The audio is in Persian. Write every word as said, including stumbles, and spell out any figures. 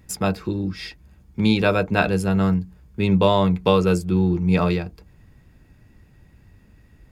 مدهوش می رود نعره زنان، وین بانگ باز از دور می آید.